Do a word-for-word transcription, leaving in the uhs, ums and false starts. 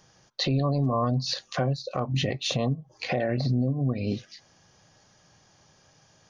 Tillemont's first objection carried no weight.